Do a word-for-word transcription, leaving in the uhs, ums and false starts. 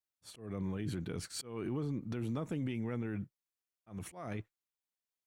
stored on Laserdisc. So it wasn't, there's nothing being rendered on the fly.